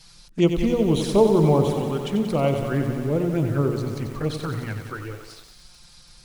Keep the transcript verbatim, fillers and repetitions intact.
The appeal was so remorseful that June's eyes were even wetter than hers as he pressed her hand for yes.